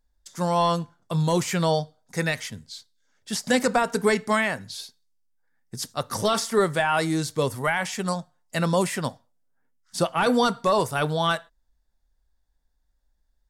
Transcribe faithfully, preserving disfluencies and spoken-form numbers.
strong emotional connections. Just think about the great brands. It's a cluster of values, both rational and emotional. So I want both. I want